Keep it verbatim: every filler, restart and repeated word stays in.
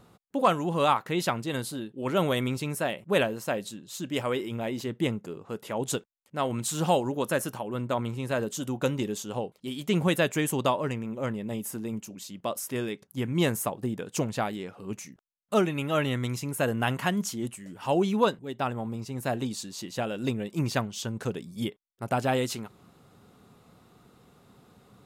不管如何啊，可以想见的是，我认为明星赛未来的赛制势必还会迎来一些变革和调整。那我们之后如果再次讨论到明星赛的制度更迭的时候，也一定会再追溯到二零零二年那一次令主席 Bud Selig 颜面扫地的仲夏夜和局。二零零二年明星赛的难堪结局，毫无疑问为大联盟明星赛历史写下了令人印象深刻的一页。那大家也请